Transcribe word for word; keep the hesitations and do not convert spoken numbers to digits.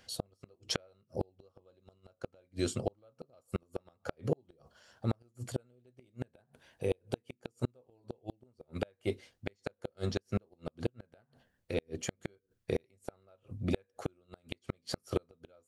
Sonrasında uçağın olduğu havalimanına kadar gidiyorsun. Oralarda da aslında zaman kaybı oluyor. Ama hızlı tren öyle değil. Neden? E, dakikasında orada olduğun zaman belki beş dakika öncesinde olunabilir. Neden? E, çünkü e, insanlar bilet kuyruğundan geçmek için sırada biraz